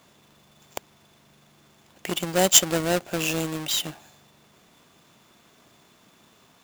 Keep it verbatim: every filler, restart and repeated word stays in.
передача давай поженимся